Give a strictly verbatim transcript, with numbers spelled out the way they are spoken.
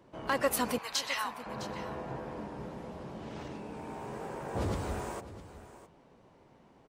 I've got something that should help.